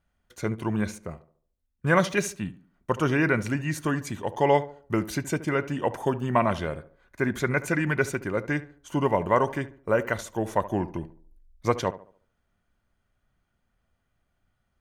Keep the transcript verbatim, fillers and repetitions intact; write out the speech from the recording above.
v centru města. Měla štěstí, protože jeden z lidí stojících okolo byl třicetiletý obchodní manažer, který před necelými deseti lety studoval dva roky lékařskou fakultu. Začal